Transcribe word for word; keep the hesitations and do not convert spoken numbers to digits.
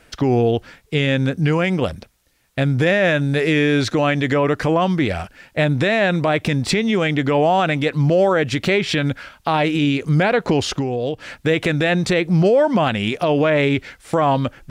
school in New England, and then is going to go to Columbia. And then by continuing to go on and get more education, that is medical school, they can then take more money away from